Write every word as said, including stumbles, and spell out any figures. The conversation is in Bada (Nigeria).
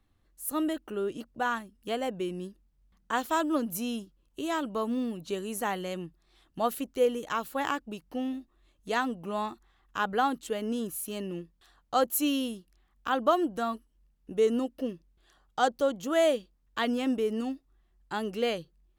Sambe klo ikpa yele bemi afablodi iyalbomu Jerusalem mofiteli afue akpikun yanglon abla otueni sienu oti album dan benukun otojue aniembenu anglais